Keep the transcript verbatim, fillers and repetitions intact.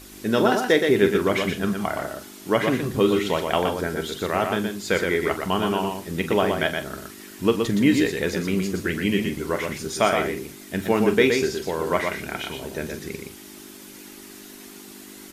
In the last decade of the Russian Empire, Russian composers like Alexander Scriabin, Sergei Rachmaninoff, and Nikolai Medtner looked to music as a means to bring unity to Russian society and form the basis for a Russian national identity.